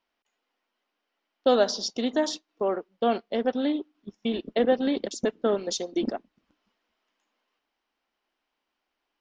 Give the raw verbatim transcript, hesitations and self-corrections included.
Todas escritas por Don Everly y Phil Everly excepto donde se indica.